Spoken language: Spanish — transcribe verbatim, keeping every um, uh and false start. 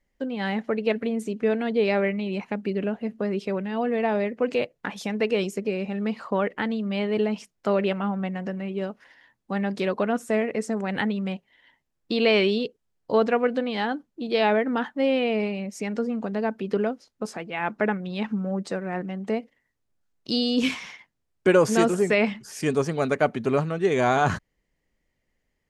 Oportunidades porque al principio no llegué a ver ni diez capítulos, después dije, bueno, voy a volver a ver porque hay gente que dice que es el mejor anime de la historia, más o menos, ¿entendés? Yo, bueno, quiero conocer ese buen anime. Y le di otra oportunidad y llegué a ver más de ciento cincuenta capítulos, o sea, ya para mí es mucho realmente. Y Pero no ciento cincuenta sé, ciento cincuenta capítulos no llega